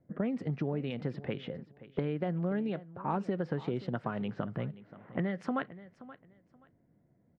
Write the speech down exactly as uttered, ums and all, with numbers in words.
brains enjoy the anticipation. They then learn the positive association of finding something, and then it's somewhat